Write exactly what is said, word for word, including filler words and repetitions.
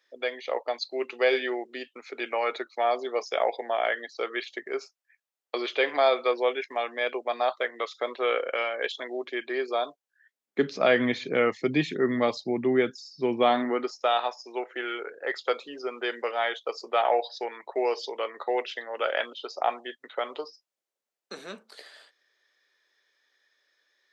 denke ich, auch ganz gut Value bieten für die Leute quasi, was ja auch immer eigentlich sehr wichtig ist. Also ich denke mal, da sollte ich mal mehr drüber nachdenken, das könnte äh, echt eine gute Idee sein. Gibt es eigentlich äh, für dich irgendwas, wo du jetzt so sagen würdest, da hast du so viel Expertise in dem Bereich, dass du da auch so einen Kurs oder ein Coaching oder Ähnliches anbieten könntest? Mhm.